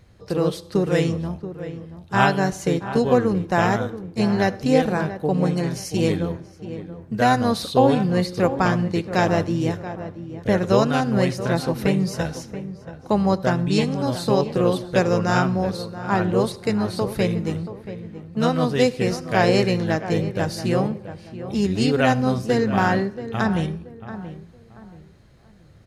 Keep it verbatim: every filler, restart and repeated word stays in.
tu reino. Hágase tu voluntad en la tierra como en el cielo. Danos hoy nuestro pan de cada día. Perdona nuestras ofensas, como también nosotros perdonamos a los que nos ofenden. No nos dejes caer en la tentación y líbranos del mal. Amén.